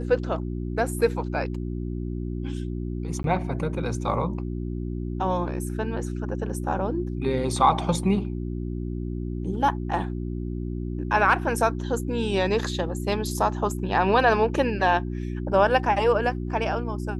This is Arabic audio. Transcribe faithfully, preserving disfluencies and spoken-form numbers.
صفتها، ده الصفة بتاعتها. اسمها فتاة الاستعراض. اه، اس- فيلم اسمه فتاة الاستعراض. لسعاد حسني. لا، انا عارفه ان سعاد حسني نخشه، بس هي مش سعاد حسني. عموما انا ممكن ادور لك عليه واقول لك عليه اول ما اوصل